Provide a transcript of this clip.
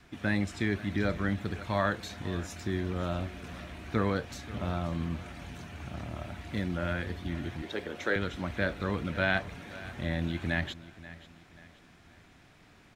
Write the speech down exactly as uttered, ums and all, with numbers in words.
Things too, if you do have room for the cart, is to uh, throw it um, uh, in the, if you if you're taking a trailer or something like that, throw it in the back, and you can actually